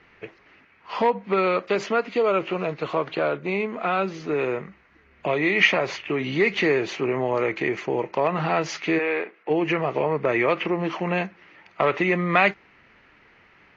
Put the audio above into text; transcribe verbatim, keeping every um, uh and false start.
خب قسمتی که براتون انتخاب کردیم از آیه شصت و یک سوره مبارکه فرقان هست که اوج مقام بیات رو میخونه. البته یه مک